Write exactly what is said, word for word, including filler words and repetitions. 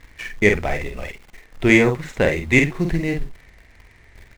এর বাইরে নয়। তো এই অবস্থায় দীর্ঘদিনের